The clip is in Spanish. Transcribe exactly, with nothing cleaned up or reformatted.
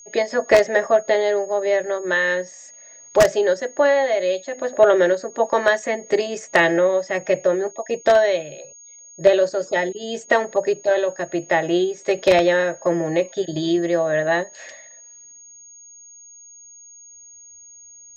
Pienso que es mejor tener un gobierno más, pues si no se puede de derecha, pues por lo menos un poco más centrista, ¿no? O sea, que tome un poquito de, de lo socialista, un poquito de lo capitalista y que haya como un equilibrio, ¿verdad?